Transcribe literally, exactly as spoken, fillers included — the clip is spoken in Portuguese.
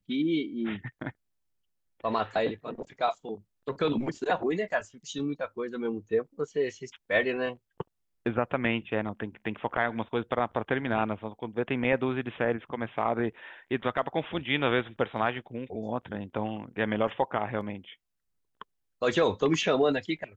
aqui e pra matar ele, pra não ficar pô, tocando muito. Isso é ruim, né, cara? Você fica assistindo muita coisa ao mesmo tempo, você, você se perde, né? Exatamente, é, não, tem que, tem que focar em algumas coisas para terminar, né? Só quando vê tem meia dúzia de séries começadas e, e tu acaba confundindo, às vezes, um personagem com um com outro, né? Então é melhor focar, realmente. Claudião, estão me chamando aqui, cara.